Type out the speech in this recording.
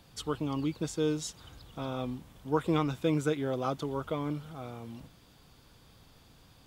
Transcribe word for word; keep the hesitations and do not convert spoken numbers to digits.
It's working on weaknesses, um, working on the things that you're allowed to work on. Um,